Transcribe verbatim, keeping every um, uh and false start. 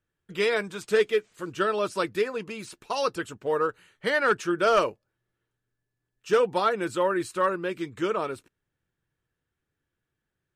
Again, just take it from journalists like Daily Beast politics reporter Hannah Trudeau. Joe Biden has already started making good on his